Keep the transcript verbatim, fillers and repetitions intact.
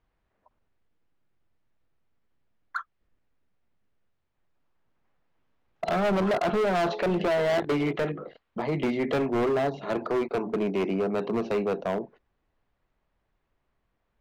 हाँ, मतलब अरे आजकल क्या है यार, डिजिटल भाई डिजिटल गोल्ड आज हर कोई कंपनी दे रही है, मैं तुम्हें सही बताऊं।